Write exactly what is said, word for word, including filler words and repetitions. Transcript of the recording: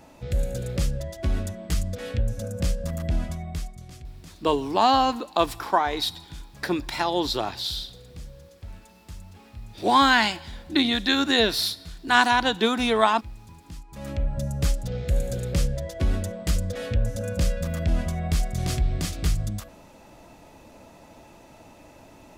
The love of Christ compels us. Why do you do this? Not out of duty or obligation.